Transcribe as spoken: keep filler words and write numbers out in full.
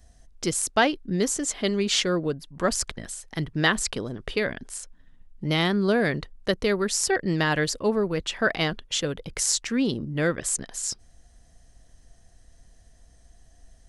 Despite Missus Henry Sherwood's brusqueness and masculine appearance, Nan learned that there were certain matters over which her aunt showed extreme nervousness.